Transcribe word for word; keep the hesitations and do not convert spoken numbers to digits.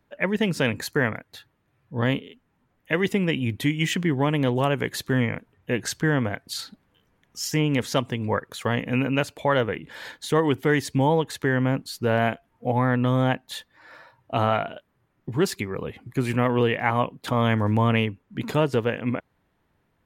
everything's an experiment, right? Everything that you do, you should be running a lot of experiment experiments, seeing if something works, right? And then that's part of it. Start with very small experiments that are not uh, risky, really, because you're not really out time or money because of it.